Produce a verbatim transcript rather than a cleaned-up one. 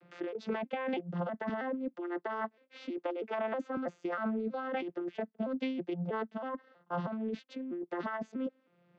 Fridge mechanic भवतः निपुणता शीतलीकरणसमस्यां निवारयितुं शक्नोति इति ज्ञात्वा अहं निश्चिन्तः अस्मि।